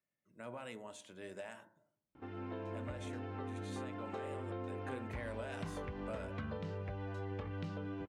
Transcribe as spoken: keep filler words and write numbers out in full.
Nobody wants to do that unless you're just a single male that couldn't care less. But